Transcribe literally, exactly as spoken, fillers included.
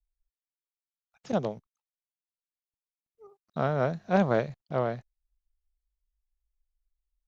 Tiens donc. Ouais, ouais. Ah ouais. Ah ouais.